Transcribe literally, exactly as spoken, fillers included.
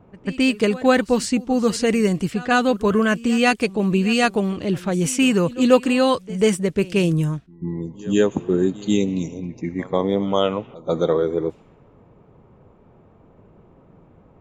Advertí que el cuerpo sí pudo ser identificado por una tía que convivía con el fallecido y lo crió desde pequeño. Mi tía fue quien identificó a mi hermano a través de los